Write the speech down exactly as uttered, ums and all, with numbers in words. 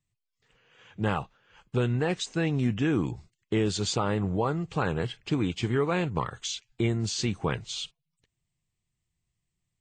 Now, the next thing you do is assign one planet to each of your landmarks in sequence.